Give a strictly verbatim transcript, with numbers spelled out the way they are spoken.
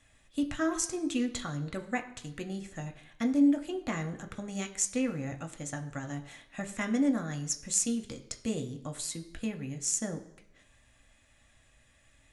He passed in due time directly beneath her, and in looking down upon the exterior of his umbrella, her feminine eyes perceived it to be of superior silk.